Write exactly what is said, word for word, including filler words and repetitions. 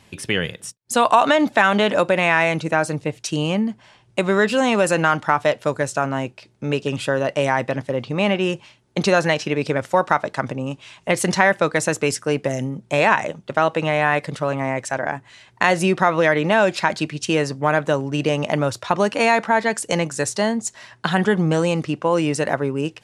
experienced. So Altman founded OpenAI in two thousand fifteen. It originally was a nonprofit focused on like making sure that A I benefited humanity. In two thousand nineteen, it became a for-profit company. And its entire focus has basically been A I, developing A I, controlling A I, et cetera. As you probably already know, ChatGPT is one of the leading and most public A I projects in existence. one hundred million people use it every week.